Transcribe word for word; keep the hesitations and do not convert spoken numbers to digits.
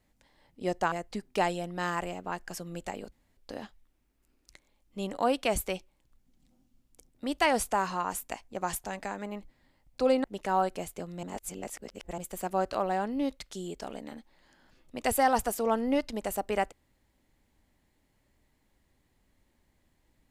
jotain tykkäjien määriä, vaikka sun mitä juttuja. Niin oikeasti, mitä jos tää haaste ja vastoinkäyminen tuli, mikä oikeasti on mennyt sille, mistä sä voit olla jo nyt kiitollinen. Mitä sellaista sulla on nyt, mitä sä pidät